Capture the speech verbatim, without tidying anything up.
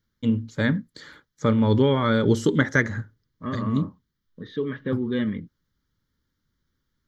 فاهم؟ فالموضوع والسوق محتاجها. اه فاهمني؟ اه. السوق محتاجه جامد.